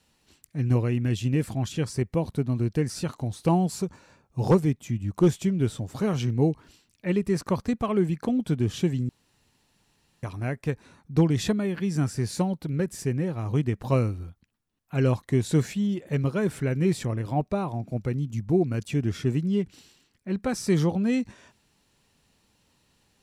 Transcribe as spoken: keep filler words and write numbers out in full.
Elle n'aurait imaginé franchir ses portes dans de telles circonstances. Revêtue du costume de son frère jumeau, elle est escortée par le vicomte de Chevigny-Carnac, dont les chamailleries incessantes mettent ses nerfs à rude épreuve. Alors que Sophie aimerait flâner sur les remparts en compagnie du beau Mathieu de Chevigné, elle passe ses journées